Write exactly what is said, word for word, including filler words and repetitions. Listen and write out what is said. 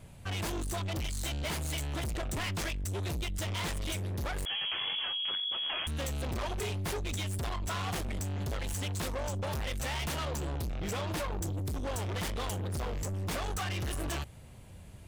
Who's talking this shit? That's it. Chris Kirkpatrick. You can get your ass kicked. First, there's some Moby. You can get stomped by Obi. thirty-six year old boy had bag on. You don't know me. You too old. Let go. It's over. Nobody listen to.